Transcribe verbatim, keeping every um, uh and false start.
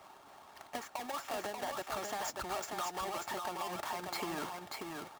It's almost certain that the process towards normal will take a long time too.